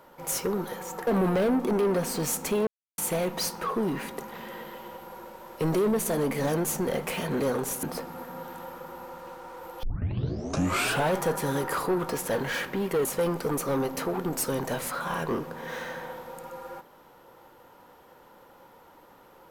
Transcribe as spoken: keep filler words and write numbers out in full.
ist. Der Moment, in dem das System sich selbst prüft, in dem es seine Grenzen erkennt, ernst. Gescheiterte Rekrut ist ein Spiegel, zwingt unsere Methoden zu hinterfragen.